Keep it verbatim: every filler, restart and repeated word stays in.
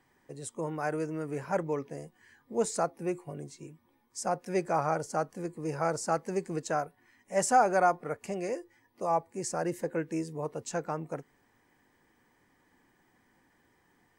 जिसको हम आयुर्वेद में विहार बोलते हैं, वो सात्विक होनी चाहिए। सात्विक आहार, सात्विक विहार, सात्विक विचार, ऐसा अगर आप रखेंगे तो आपकी सारी फैकल्टीज़ बहुत अच्छा काम करती